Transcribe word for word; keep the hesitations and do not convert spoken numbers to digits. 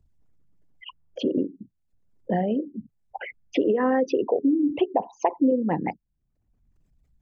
Chị đấy, chị, chị cũng thích đọc sách nhưng mà lại